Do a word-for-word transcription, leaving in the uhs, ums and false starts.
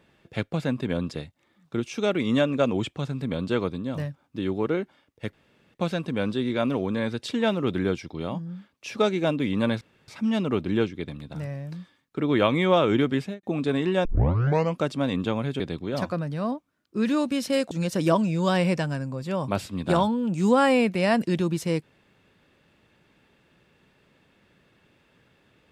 백 퍼센트 면제 그리고 추가로 이 년간 오십 퍼센트 면제거든요. 네. 근데 요거를 백 퍼센트 면제 기간을 오 년에서 칠 년으로 늘려주고요. 음. 추가 기간도 이 년에서 삼 년으로 늘려주게 됩니다. 네. 그리고 영유아 의료비 세액공제는 일 년 오만 원까지만 인정을 해줘야 되고요. 잠깐만요. 의료비 세액 중에서 영유아에 해당하는 거죠? 맞습니다. 영유아에 대한 의료비 세액